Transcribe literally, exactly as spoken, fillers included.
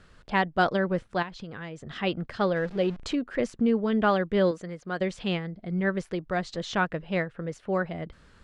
Tad Butler, with flashing eyes and heightened color, laid two crisp new one dollar bills in his mother's hand and nervously brushed a shock of hair from his forehead.